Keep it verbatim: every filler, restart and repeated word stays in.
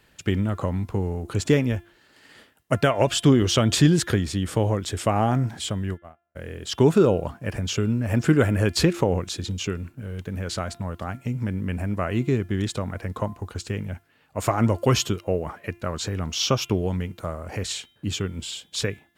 spændende at komme på Christiania. Og der opstod jo så en tillidskrise i forhold til faren, som jo var øh, skuffet over, at hans søn... Han følte jo, at han havde et tæt forhold til sin søn, øh, den her seksten-årige dreng, ikke? Men, men han var ikke bevidst om, at han kom på Christiania. Og faren var rystet over, at der var tale om så store mængder hash i sønnens sag.